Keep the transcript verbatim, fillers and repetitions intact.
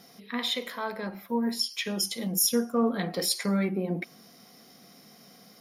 The Ashikaga force chose to encircle and destroy the Imperial.